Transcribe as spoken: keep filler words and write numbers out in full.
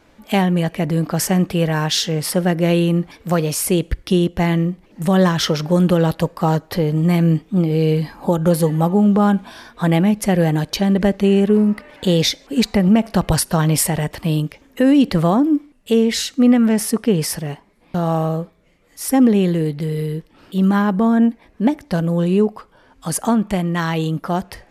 elmélkedünk a Szentírás szövegein, vagy egy szép képen, vallásos gondolatokat nem ö, hordozunk magunkban, hanem egyszerűen a csendbe térünk, és Istent megtapasztalni szeretnénk. Ő itt van, és mi nem vesszük észre. A szemlélődő imában megtanuljuk az antennáinkat